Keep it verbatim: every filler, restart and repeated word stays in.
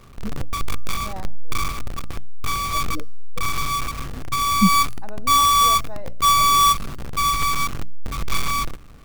Ja. Aber wie machst du das? Weil,